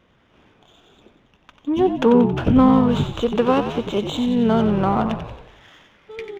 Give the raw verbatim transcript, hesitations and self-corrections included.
ютуб новости двадцать один ноль ноль.